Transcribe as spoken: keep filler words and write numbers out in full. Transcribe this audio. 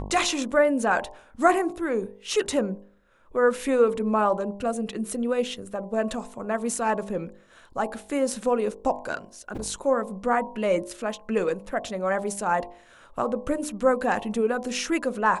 Dash his brains out! Run him through! Shoot him! Were a few of the mild and pleasant insinuations that went off on every side of him, like a fierce volley of pop-guns, and a score of bright blades flashed blue and threatening on every side, while the prince broke out into another shriek of laughter.